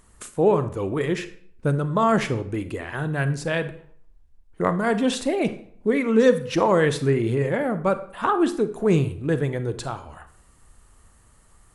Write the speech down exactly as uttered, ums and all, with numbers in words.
performed the wish, then the marshal began and said, "Your Majesty, we live joyously here, but how is the Queen living in the tower?"